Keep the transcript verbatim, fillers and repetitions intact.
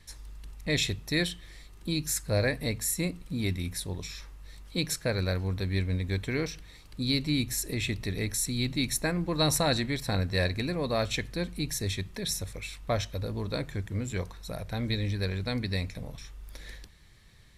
eşittir x kare eksi yedi x olur. X kareler burada birbirini götürüyor. yedi x eşittir eksi yedi x'ten buradan sadece bir tane değer gelir. O da açıktır. X eşittir sıfır. Başka da burada kökümüz yok. Zaten birinci dereceden bir denklem olur.